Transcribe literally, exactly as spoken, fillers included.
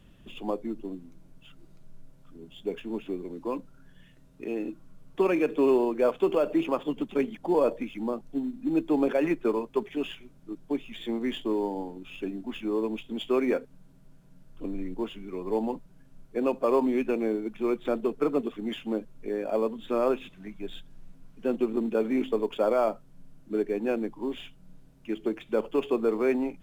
του Σωματείου των Συνταξιούχων Σιδηροδρομικών. Ε, τώρα για, το, για αυτό το ατύχημα, αυτό το τραγικό ατύχημα, που είναι το μεγαλύτερο, το πιο, που έχει συμβεί στο, στους ελληνικούς σιδηροδρόμους, στην ιστορία των ελληνικών σιδηροδρόμων. Ένα παρόμοιο ήταν, δεν ξέρω έτσι αν το πρέπει να το θυμίσουμε, ε, αλλά τότε ήταν άλλες συνθήκες. Ήταν το εβδομήντα δύο στα Δοξαρά με δεκαεννιά νεκρούς και στο εξήντα οκτώ στο Δερβένι